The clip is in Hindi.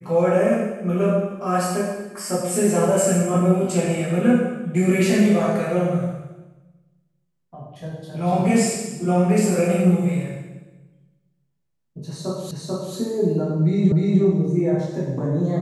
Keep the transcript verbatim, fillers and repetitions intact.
रिकॉर्ड है, मतलब आज तक सबसे ज्यादा सिनेमा में वो चली है, मतलब ड्यूरेशन की बात कर रहा हूँ मैं। अच्छा अच्छा। लॉन्गेस्ट लॉन्गेस्ट रनिंग मूवी है। अच्छा, सबसे सबसे लंबी भी जो मूवी आज तक बनी है